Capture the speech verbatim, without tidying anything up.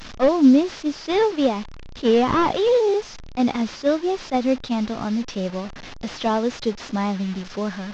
"Oh, Missus Sylvia, here I is!" And as Sylvia set her candle on the table, Estralla stood smiling before her.